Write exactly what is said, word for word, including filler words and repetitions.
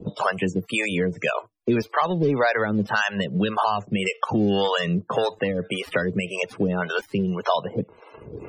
plunges a few years ago. It was probably right around the time that Wim Hof made it cool and cold therapy started making its way onto the scene with all the hip